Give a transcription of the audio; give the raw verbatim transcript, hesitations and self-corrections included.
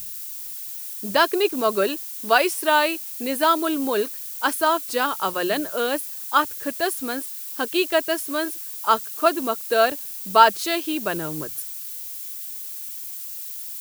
دکنٕکۍ مۄغل وائسرائے نظام الملک اصاف جاہ اولن ٲس اتھ خٕطس منٛز حقیقتس منٛز اکھ خۅد مۄختار بادشٲہی بنٲومٕژ۔